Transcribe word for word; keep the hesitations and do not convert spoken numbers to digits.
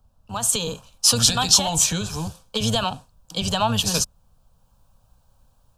Moi, c'est ce vous qui m'inquiète. Vous êtes anxieuse, vous ? Évidemment, évidemment, mais je me...